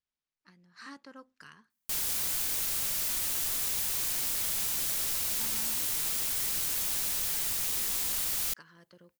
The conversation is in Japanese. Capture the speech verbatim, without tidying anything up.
あのハートロッカーハートロッ